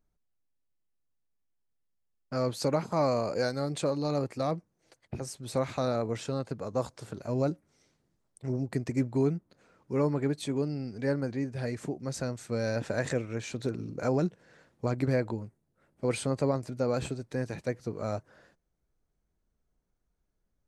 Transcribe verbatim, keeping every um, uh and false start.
أه بصراحة، يعني ان شاء الله لو اتلعب، حاسس بصراحة برشلونة تبقى ضغط في الاول وممكن تجيب جون. ولو ما جابتش جون ريال مدريد هيفوق مثلا في في اخر الشوط الاول وهتجيب هي جون. فبرشلونة طبعا تبدأ بقى الشوط التاني تحتاج تبقى